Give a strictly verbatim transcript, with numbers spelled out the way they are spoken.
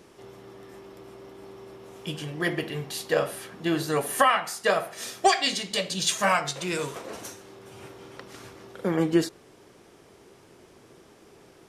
He can ribbit and stuff. Do his little frog stuff. What is it that these frogs do? Let me just...